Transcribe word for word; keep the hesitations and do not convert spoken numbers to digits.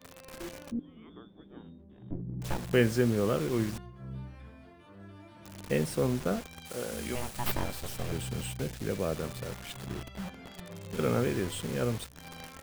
Benzemiyorlar o yüzden. En sonunda e, yumurta salçası alıyorsun, üstüne file badem serpiştiriyorsun. Fırına veriyorsun, yarım saat